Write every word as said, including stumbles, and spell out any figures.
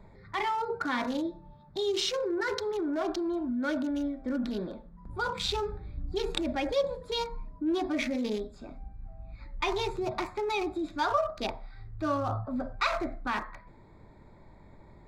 араукарий и еще многими-многими-многими другими. В общем, если поедете, не пожалеете. А если остановитесь в Алупке, то в этот парк